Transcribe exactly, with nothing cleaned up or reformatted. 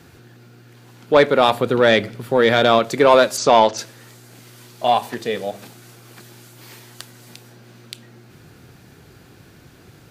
wipe it off with a rag before you head out to get all that salt off your table.